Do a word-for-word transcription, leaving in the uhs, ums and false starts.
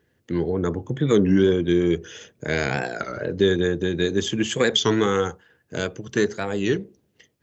On a beaucoup plus vendu de, de, euh, de, de, de, de solutions Epson euh, pour télétravailler.